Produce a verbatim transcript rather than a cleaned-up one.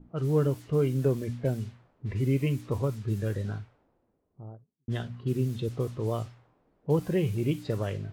ᱨᱩᱣᱟᱹᱲ ᱚᱠᱛᱚ ᱤᱧ ᱫᱚ ᱢᱤᱫᱴᱟᱝ ᱫᱷᱤᱨᱤ ᱨᱤᱧ ᱛᱚᱦᱚᱫ ᱵᱷᱤᱸᱫᱟᱹᱲᱮᱱᱟ ᱟᱨ ᱤᱧᱟᱹᱜ ᱠᱤᱨᱤᱧ ᱡᱚᱛᱚ ᱛᱚᱣᱟ ᱚᱛ ᱨᱮ ᱦᱤᱨᱤᱡ ᱪᱟᱵᱟᱭᱮᱱᱟ।